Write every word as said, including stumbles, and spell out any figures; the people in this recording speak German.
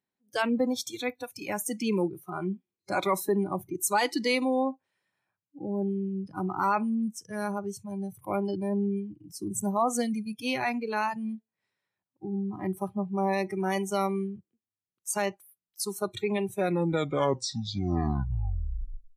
dann bin ich direkt auf die erste Demo gefahren. Daraufhin auf die zweite Demo. Und am Abend äh, habe ich meine Freundinnen zu uns nach Hause in die W G eingeladen, um einfach nochmal gemeinsam Zeit zu verbringen, füreinander da zu sein.